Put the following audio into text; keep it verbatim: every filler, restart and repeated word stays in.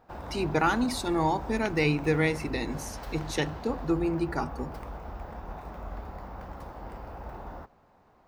Tutti i brani sono opera dei The Residents, eccetto dove indicato.